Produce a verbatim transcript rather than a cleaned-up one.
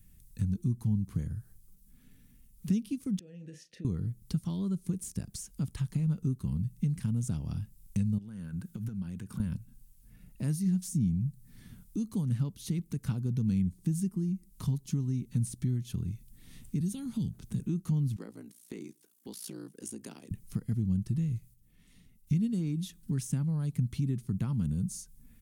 and the Ukon prayer. Thank you for joining this tour to follow the footsteps of Takayama Ukon in Kanazawa and the land of the Maeda clan. As you have seen, Ukon helped shape the Kaga domain physically, culturally, and spiritually. It is our hope that Ukon's reverent faith will serve as a guide for everyone today. In an age where samurai competed for dominance,